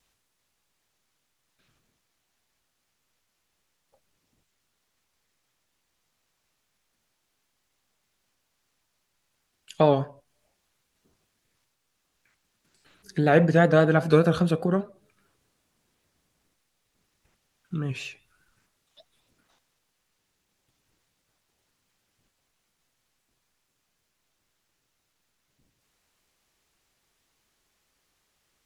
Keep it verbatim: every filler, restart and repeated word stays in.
اه، اللعيب بتاعي ده بيلعب في الدوريات الخمسة الكبرى. ماشي.